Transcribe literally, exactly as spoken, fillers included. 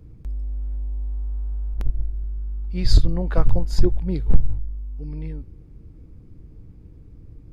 Isso nunca aconteceu comigo, o menino.